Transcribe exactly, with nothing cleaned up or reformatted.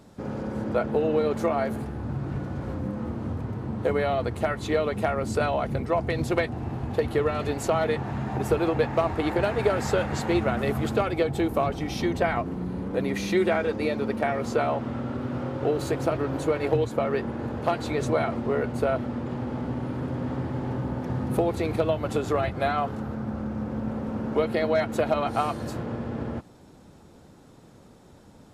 that all-wheel drive. Here we are, the Caracciola Carousel. I can drop into it, take you around inside it, but it's a little bit bumpy. You can only go a certain speed around it. If you start to go too fast, you shoot out. Then you shoot out at the end of the carousel, all six hundred twenty horsepower, it punching its way out. We're at uh, fourteen kilometers right now, working our way up to Hohe Abt.